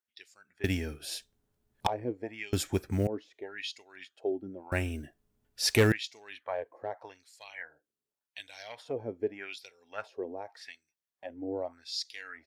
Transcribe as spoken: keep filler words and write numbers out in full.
different videos. I have videos with more scary stories told in the rain, scary stories by a crackling fire, and I also have videos that are less relaxing and more on the scary